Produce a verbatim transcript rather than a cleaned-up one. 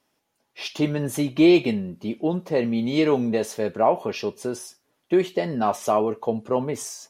Stimmen Sie gegen die Unterminierung des Verbraucherschutzes durch den Nassauer Kompromiss.